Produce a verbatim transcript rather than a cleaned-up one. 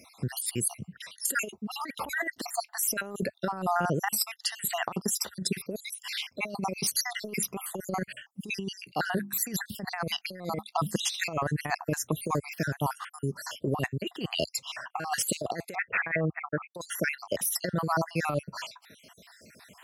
this season. So we recorded this episode uh, last week, Tuesday, August twenty-fourth, and I was two days before the uh, season finale aired of the show, and that was before we found out who won making it. Uh, so at that time, I was full cyclist, and a lot of you know,